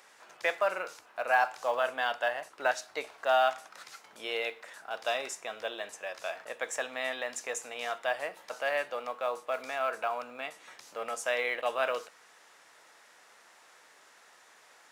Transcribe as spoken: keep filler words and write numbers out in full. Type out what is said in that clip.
Paper wrap cover में आता है, प्लास्टिक का ये एक आता है, इसके अंदर लेंस रहता है। एपेक्सल में लेंस केस नहीं आता है, आता है दोनों का ऊपर में और डाउन में दोनों साइड कवर होता है।